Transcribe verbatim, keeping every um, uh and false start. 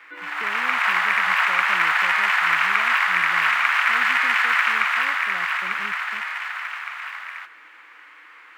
billion pages of historical newspapers from the U S and world, and you can search the entire collection in